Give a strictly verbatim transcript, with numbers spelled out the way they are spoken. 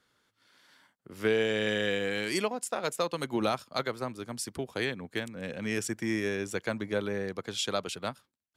והיא לא רצתה, רצתה אותו מגולח, אגב זה גם סיפור חיינו, כן? אני עשיתי זקן בגלל בקשה של אבא שלך.